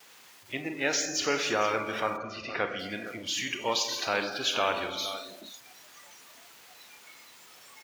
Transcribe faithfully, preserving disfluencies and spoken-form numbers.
In den ersten zwölf Jahren befanden sich die Kabinen im Südostteil des Stadions.